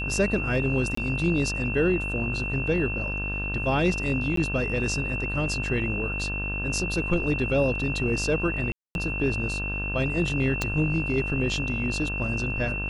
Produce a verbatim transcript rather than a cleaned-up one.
The second item was the ingenious and varied forms of conveyor belt, devised and used by Edison at the concentrating works, and subsequently developed into a separate and extensive business by an engineer to whom he gave permission to use his plans and patterns.